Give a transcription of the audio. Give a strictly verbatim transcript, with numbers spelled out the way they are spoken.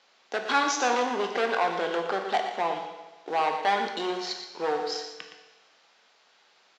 The pound sterling weakened on the local platform, while bond yields rose.